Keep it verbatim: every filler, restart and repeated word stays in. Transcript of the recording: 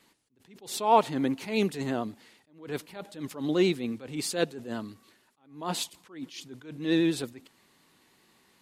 The people sought him and came to him and would have kept him from leaving, but he said to them, I must preach the good news of the kingdom